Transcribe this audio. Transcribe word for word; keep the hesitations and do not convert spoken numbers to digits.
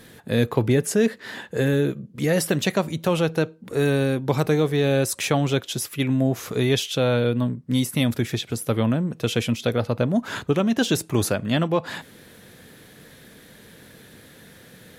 kobiecych. Ja jestem ciekaw i to, że te bohaterowie z książek czy z filmów jeszcze no, nie istnieją w tym świecie przedstawionym, te sześćdziesiąt cztery lata temu, to dla mnie też jest plusem, nie? No bo